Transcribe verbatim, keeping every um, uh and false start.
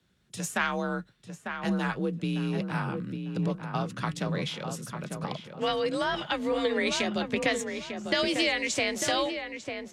to sour, to sour, and that would be um, the book of cocktail ratios is what it's called. Well, we love a Ruhlman ratio book because it's so easy to understand, so